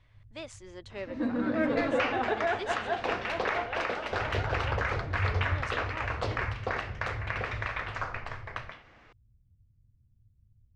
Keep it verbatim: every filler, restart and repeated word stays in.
This is a turbid five. And this is a